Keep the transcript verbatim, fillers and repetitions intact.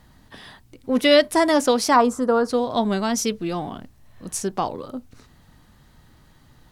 我觉得在那个时候下意识都会说哦没关系不用了，我吃饱了。